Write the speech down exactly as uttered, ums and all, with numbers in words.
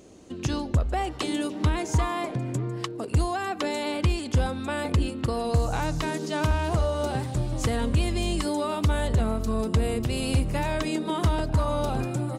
You I beg you look my side, but you already dropped my ego. I can't try. Said I'm giving you all my love, oh baby, carry my go.